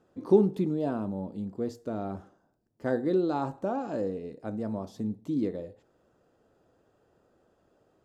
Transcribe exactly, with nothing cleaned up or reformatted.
Continuiamo in questa carrellata e andiamo a sentire